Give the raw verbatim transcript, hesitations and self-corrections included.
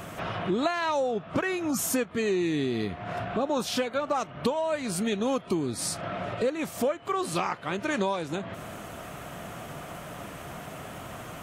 Léo Príncipe. Vamos chegando a dois minutos. Ele foi cruzar cá entre nós, né?